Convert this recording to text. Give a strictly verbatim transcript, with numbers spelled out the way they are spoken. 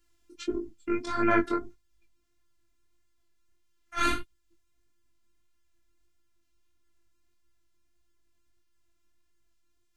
في في امتحانات.